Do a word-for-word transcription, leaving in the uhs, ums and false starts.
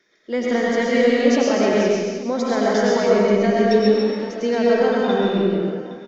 L'estranger reuneix a parelles, mostra la seva identitat de vídeo i castiga tota la família.